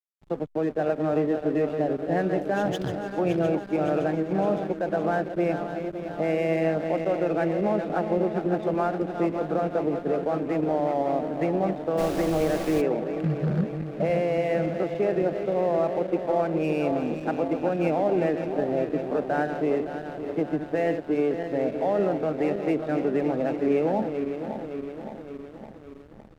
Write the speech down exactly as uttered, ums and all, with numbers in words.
Pospolita γνωρίζει το δύο χιλιάδες έντεκα, που είναι ο ισχύων οργανισμός, που κατά βάση ε, ο τότε οργανισμός αφορούσε την ενσωμάτωση των πρώην καποδιστριακών δήμων στο Δήμο Ηρακλείου. Ε, το σχέδιο αυτό αποτυπώνει, αποτυπώνει όλες ε, τις προτάσεις και τις θέσεις ε, όλων των διευθύνσεων του Δήμου Ηρακλείου.